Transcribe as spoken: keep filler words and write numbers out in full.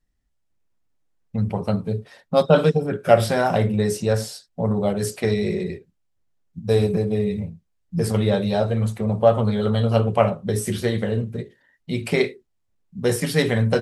Muy importante. No, tal vez acercarse a iglesias o lugares que de, de, de, de solidaridad en los que uno pueda conseguir al menos algo para vestirse diferente y que vestirse diferente